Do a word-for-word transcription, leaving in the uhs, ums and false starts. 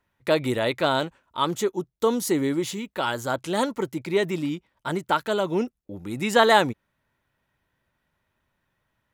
एका गिरायकान आमचे उत्तम सेवेविशीं काळजांतल्यान प्रतिक्रिया दिली आनी ताका लागून उमेदी जाले आमी.